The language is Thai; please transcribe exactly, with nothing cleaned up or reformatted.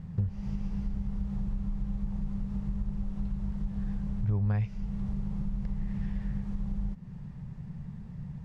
รู้ไหม